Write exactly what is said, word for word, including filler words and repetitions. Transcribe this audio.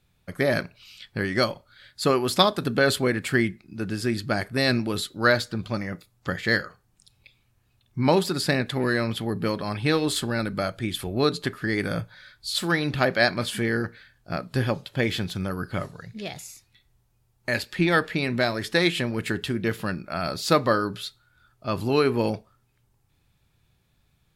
like that. There you go. So it was thought that the best way to treat the disease back then was rest and plenty of fresh air. Most of the sanatoriums were built on hills surrounded by peaceful woods to create a serene type atmosphere uh, to help the patients in their recovery. Yes. As P R P and Valley Station, which are two different uh, suburbs of Louisville,